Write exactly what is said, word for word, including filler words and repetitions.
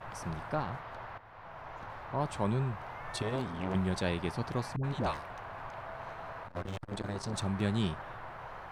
맞습니까? 아, 저는 제 이혼 여자에게서 들었습니다. 머리에 고정해진 전변이